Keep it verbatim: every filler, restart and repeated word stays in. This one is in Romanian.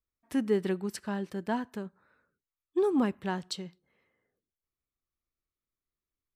atât de drăguț ca altădată, nu-mi mai place."